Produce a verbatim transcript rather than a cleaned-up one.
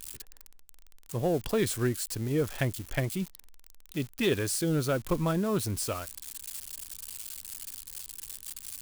The whole place reeks to me of hanky-panky. It did as soon as I put my nose inside.